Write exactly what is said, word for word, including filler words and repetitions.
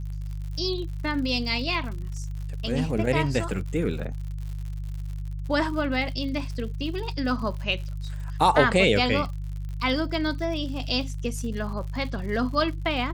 Y también hay armas. Te puedes en este volver caso, indestructible. Puedes volver indestructible los objetos. Ah, ok, ah, ok. Algo, algo que no te dije es que si los objetos los golpeas,